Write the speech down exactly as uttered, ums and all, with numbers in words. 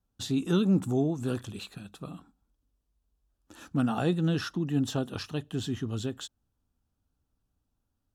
dass sie irgendwo Wirklichkeit war. Meine eigene Studienzeit erstreckte sich über sechs